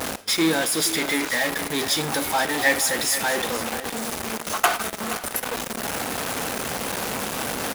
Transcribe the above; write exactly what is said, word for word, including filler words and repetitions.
She also stated that reaching the final had satisfied her.